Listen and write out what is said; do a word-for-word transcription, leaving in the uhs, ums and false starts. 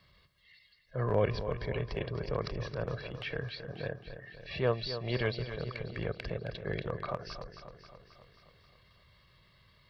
A road is populated with all these nano features, and then films, meters of film can be obtained at very low cost.